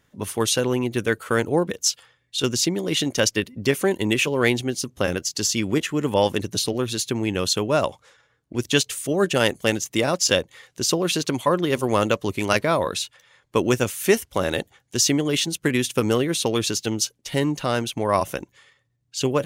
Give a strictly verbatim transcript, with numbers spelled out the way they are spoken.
before settling into their current orbits. So the simulation tested different initial arrangements of planets to see which would evolve into the solar system we know so well. With just four giant planets at the outset, the solar system hardly ever wound up looking like ours. But with a fifth planet, the simulations produced familiar solar systems ten times more often. So what